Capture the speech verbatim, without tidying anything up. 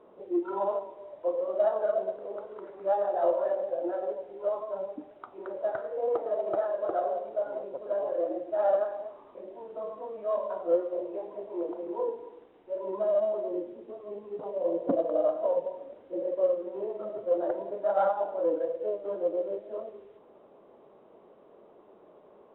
por el respeto de derechos